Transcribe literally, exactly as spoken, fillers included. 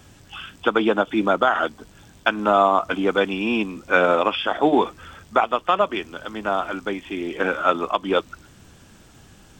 تبين فيما بعد أن اليابانيين رشحوه بعد طلب من البيت الأبيض